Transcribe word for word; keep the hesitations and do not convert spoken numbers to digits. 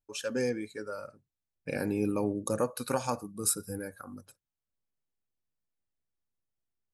وشبابي كده. يعني لو جربت تروح هتتبسط هناك عامة.